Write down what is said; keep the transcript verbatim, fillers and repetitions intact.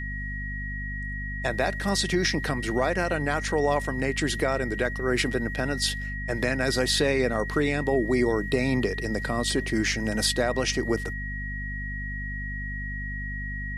And that Constitution comes right out of natural law from nature's God in the Declaration of Independence. And then, as I say in our preamble, we ordained it in the Constitution and established it with the